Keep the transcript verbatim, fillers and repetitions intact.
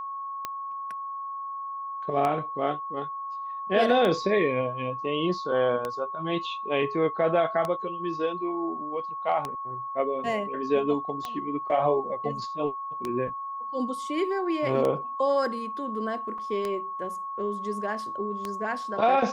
Claro, claro, claro. É, não, eu sei, é, é, tem isso, é, exatamente. Aí tu cada, acaba economizando o outro carro, né? Acaba É, economizando o combustível do carro, a combustão, por exemplo. o combustível e, e Ah, motor e tudo, né? Porque das- os desgastes, o desgaste da ah,